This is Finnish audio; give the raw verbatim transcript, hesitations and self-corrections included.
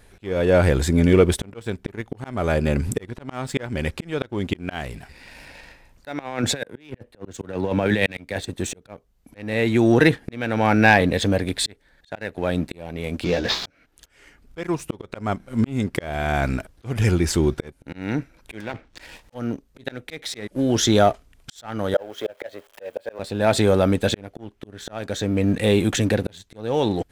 Ja Helsingin yliopiston dosentti Riku Hämäläinen, eikö tämä asia menekin jotakuinkin näin? Tämä on se viihdeteollisuuden luoma yleinen käsitys, joka menee juuri nimenomaan näin, esimerkiksi sarjakuvaintiaanien kielessä. Perustuuko tämä mihinkään todellisuuteen? Mm, kyllä. On pitänyt keksiä uusia sanoja, uusia käsitteitä sellaisille asioille, mitä siinä kulttuurissa aikaisemmin ei yksinkertaisesti ole ollut.